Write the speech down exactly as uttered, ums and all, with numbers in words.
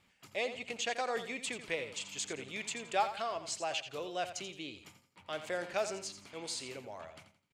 And you can check out our YouTube page. Just go to youtube dot com slash go left T V. I'm Farron Cousins, and we'll see you tomorrow.